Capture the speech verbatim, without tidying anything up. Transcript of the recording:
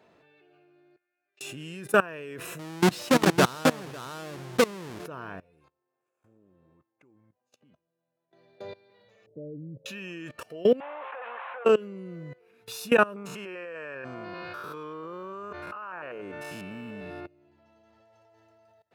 其在府下然，斗在府中泣。本是同根生，相见何太急。